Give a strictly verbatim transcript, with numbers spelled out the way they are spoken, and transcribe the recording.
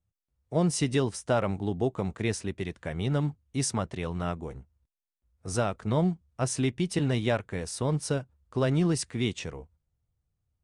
Он сидел в старом глубоком кресле перед камином и смотрел на огонь. За окном ослепительно яркое солнце клонилось к вечеру.